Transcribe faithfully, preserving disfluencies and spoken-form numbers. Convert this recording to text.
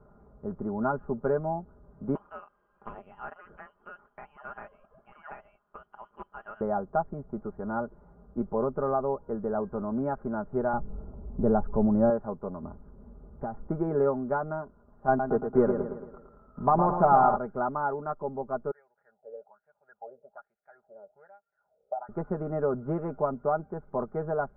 El Tribunal Supremo dice lealtad institucional y, por otro lado, el de la autonomía financiera de las comunidades autónomas. Castilla y León gana, Sánchez pierde. Vamos a reclamar una convocatoria urgente del Consejo de Política Fiscal y Financiera para que ese dinero llegue cuanto antes, porque es de las